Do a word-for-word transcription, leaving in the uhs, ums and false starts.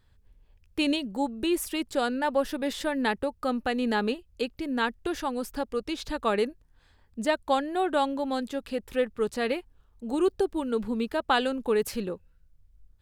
তিনি গুব্বি শ্রী চন্নাবসবেশ্বর নাটক কোম্পানি নামে একটি নাট্য সংস্থা প্রতিষ্ঠা করেন, যা কন্নড় রঙ্গমঞ্চ ক্ষেত্রের প্রচারে গুরুত্বপূর্ণ ভূমিকা পালন করেছিল।